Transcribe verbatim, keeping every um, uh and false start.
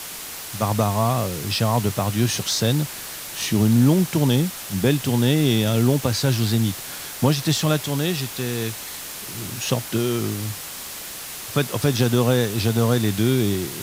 Barbara, euh, Gérard Depardieu sur scène, sur une longue tournée, une belle tournée et un long passage au Zénith. Moi, j'étais sur la tournée, j'étais une sorte de... En fait, en fait j'adorais, j'adorais les deux et